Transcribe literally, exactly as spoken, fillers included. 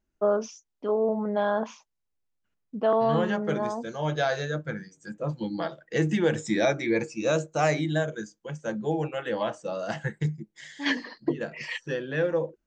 Dos dumnas, No, ya perdiste, domnos. no, ya, ya, ya perdiste, estás muy mala. Es diversidad, diversidad está ahí la respuesta. ¿Cómo no le vas a dar? Mira, celebro